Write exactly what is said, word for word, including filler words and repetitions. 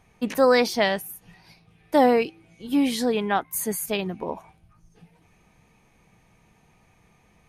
Delicious, though usually not sustainable.